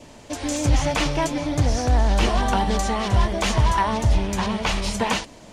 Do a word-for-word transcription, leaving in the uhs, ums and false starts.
All the time I can't stop.